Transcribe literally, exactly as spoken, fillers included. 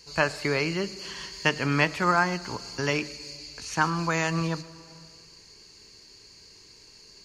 persuaded that a meteorite lay somewhere near